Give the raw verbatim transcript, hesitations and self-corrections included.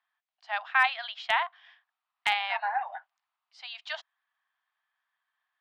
So, hi Alicia. Um, Hello. So you've just...